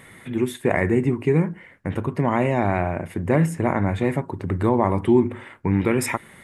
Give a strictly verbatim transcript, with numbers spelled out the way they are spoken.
دروس في اعدادي وكده، انت كنت معايا في الدرس، لا انا شايفك كنت بتجاوب على طول، والمدرس